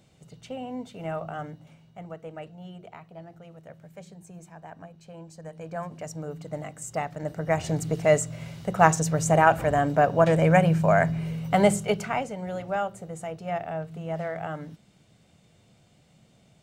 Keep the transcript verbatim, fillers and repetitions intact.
to change, you know, um, and what they might need academically with their proficiencies, how that might change so that they don't just move to the next step in the progressions because the classes were set out for them, but what are they ready for? And this, it ties in really well to this idea of the other um,